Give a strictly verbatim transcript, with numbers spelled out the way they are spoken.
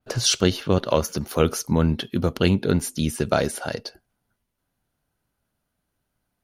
altes Sprichwort aus dem Volksmund überbringt uns diese Weisheit.